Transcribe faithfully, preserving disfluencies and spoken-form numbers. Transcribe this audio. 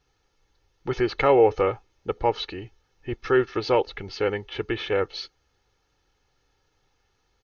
With his co-author, Knapovsky, he proved results concerning Chebyshev's.